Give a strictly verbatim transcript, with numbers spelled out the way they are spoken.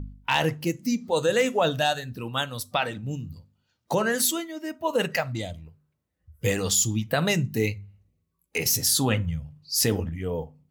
arquetipo de la igualdad entre humanos para el mundo, con el sueño de poder cambiarlo. Pero súbitamente, ese sueño se volvió